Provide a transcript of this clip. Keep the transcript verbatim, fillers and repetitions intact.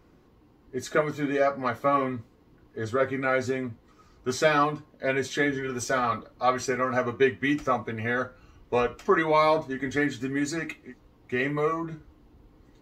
It's coming through the app on my phone, is recognizing the sound, and it's changing to the sound. Obviously I don't have a big beat thump in here, but pretty wild. You can change it to music, game mode,